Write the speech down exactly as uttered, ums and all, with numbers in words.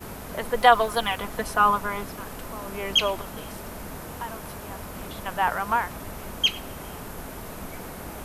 As the devil's in it if this Oliver is not twelve years old at least. I don't see the application of that remark.